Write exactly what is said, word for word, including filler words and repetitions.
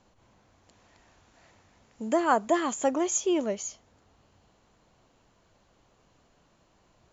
да да согласилась